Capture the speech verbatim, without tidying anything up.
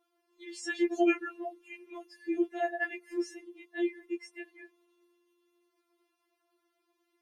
Il s'agit probablement d'une motte féodale avec fossé et taille extérieure.